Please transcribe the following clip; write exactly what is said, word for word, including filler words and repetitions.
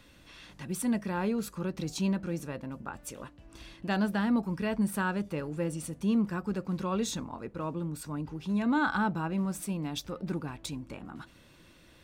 da bi se na kraju skoro trećina proizvedenog bacila. Danas dajemo konkretne savete u vezi sa tim kako da kontrolišemo ovaj problem u svojim kuhinjama, a bavimo se i nešto drugačijim temama.